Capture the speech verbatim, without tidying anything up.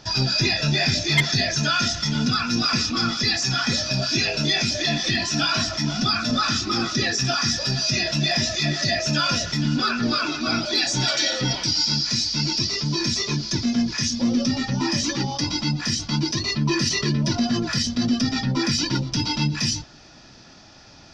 Fiesta, fiesta, más, más, más fiesta. Fiesta, fiesta, más, más, más fiesta. Fiesta, fiesta, más, más, más fiesta.